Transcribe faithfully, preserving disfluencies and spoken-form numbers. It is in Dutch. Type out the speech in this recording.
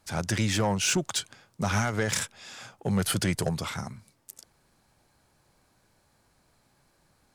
haar drie zoons zoekt naar haar weg om met verdriet om te gaan.